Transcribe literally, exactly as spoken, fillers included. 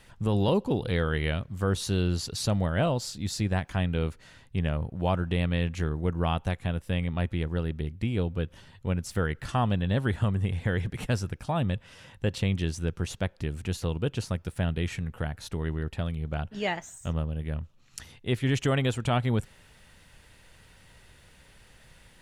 the local area versus somewhere else, you see that kind of, you know, water damage or wood rot, that kind of thing. It might be a really big deal, but when it's very common in every home in the area because of the climate, that changes the perspective just a little bit, just like the foundation crack story we were telling you about yes. a moment ago. If you're just joining us, we're talking with